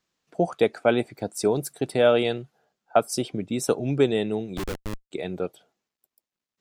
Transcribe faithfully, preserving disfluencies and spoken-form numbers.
Der Anspruch der Qualifikationskriterien hat sich mit dieser Umbenennung jedoch nicht geändert.